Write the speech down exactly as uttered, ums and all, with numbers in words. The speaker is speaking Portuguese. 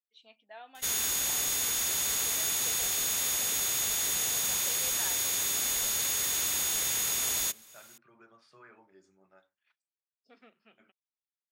tinha que dar uma Quem sabe o problema sou eu mesmo, né.